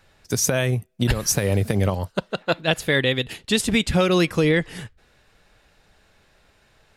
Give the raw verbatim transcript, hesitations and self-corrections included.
to say, you don't say anything at all. That's fair, David. Just to be totally clear,